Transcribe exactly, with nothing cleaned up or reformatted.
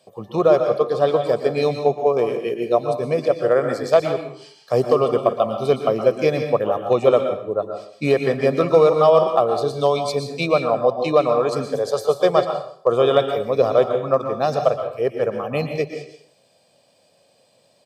cultura, de pronto que es algo que ha tenido un poco de, de digamos, de mella, pero era necesario. Casi todos los departamentos del país la tienen por el apoyo a la cultura. Y dependiendo del gobernador, a veces no incentivan, no motivan, no les interesa estos temas. Por eso ya la queremos dejar ahí como una ordenanza para que quede permanente.